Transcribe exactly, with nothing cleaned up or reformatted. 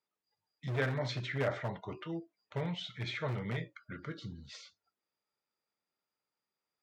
Idéalement situé à flanc de coteau, Pons est surnommé le Petit Nice.